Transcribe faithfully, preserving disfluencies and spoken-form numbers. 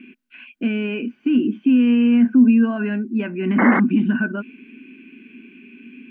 Eh, sí, sí he subido avión y aviones también, la verdad.